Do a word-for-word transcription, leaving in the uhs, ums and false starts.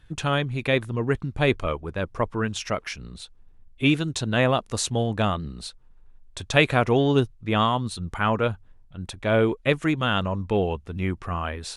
time he gave them a written paper with their proper instructions, even to nail up the small guns, to take out all the arms and powder, and to go every man on board the new prize.